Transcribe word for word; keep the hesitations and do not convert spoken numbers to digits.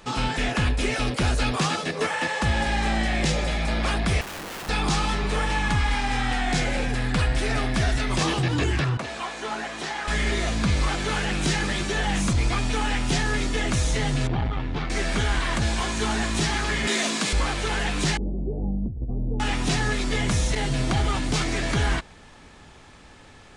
And I kill 'cause I'm hungry. I kill 'cause I'm hungry. I kill 'cause I'm hungry. I'm gonna carry it. I'm gonna carry this. I'm gonna carry this shit. It's that. I'm gonna carry it. I'm gonna, I'm gonna carry this shit. I'm a fucking back.